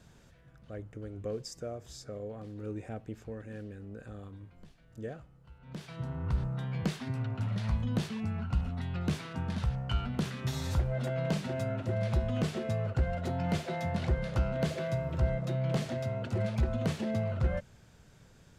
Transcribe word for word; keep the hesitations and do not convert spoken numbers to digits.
like doing boat stuff, so I'm really happy for him, and um, yeah.